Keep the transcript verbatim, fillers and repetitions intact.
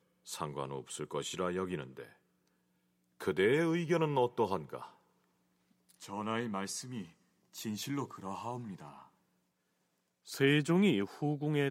상관없을 것이라 여기는데 그대의 의견은 어떠한가? 전하의 말씀이 진실로 그러하옵니다. 세종이 후궁에